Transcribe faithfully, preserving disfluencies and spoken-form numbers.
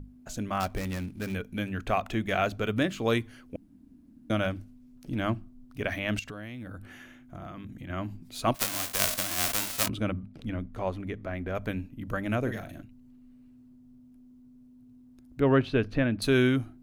in my opinion, than the, than your top two guys. But eventually, gonna, you know, get a hamstring or, um, you know, something like that's gonna happen. Something's gonna, you know, cause him to get banged up, and you bring another guy in. Bill Rich says ten and two.